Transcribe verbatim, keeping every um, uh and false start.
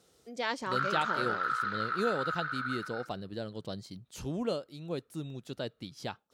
人家想要人家给我什么呢？因为我在看 D B 的时候，我反而比较能够专心，除了因为字幕就在底下，